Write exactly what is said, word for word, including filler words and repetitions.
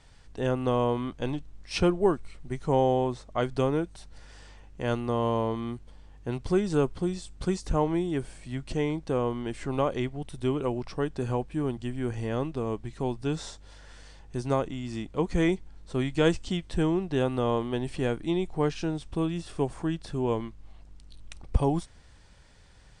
and um, and it should work because I've done it. And um, and please uh, please please tell me if you can't, um, if you're not able to do it. I will try to help you and give you a hand, uh, because this is not easy. Okay, so you guys keep tuned, and um, and if you have any questions, please feel free to um post.